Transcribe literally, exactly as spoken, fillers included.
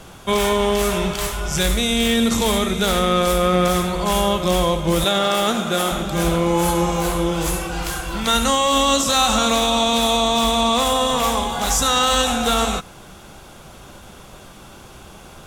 زمین خوردم آقا بلندم کن، من و زهرا پسندم